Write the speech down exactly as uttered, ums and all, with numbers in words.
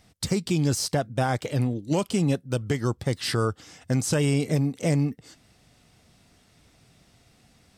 taking a step back and looking at the bigger picture and say, and, and